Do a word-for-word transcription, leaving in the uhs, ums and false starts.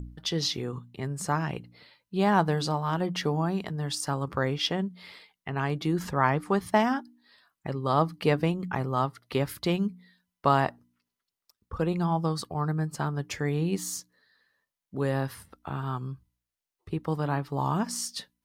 touches you inside. Yeah, there's a lot of joy and there's celebration, and I do thrive with that. I love giving. I love gifting, but putting all those ornaments on the trees with um, people that I've lost,